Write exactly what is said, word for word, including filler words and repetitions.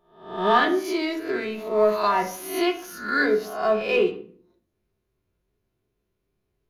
One, two, three, four, five, six groups of eight.